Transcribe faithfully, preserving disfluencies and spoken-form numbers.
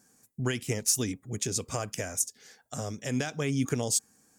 Ray Can't Sleep, which is a podcast. Um, and that way you can also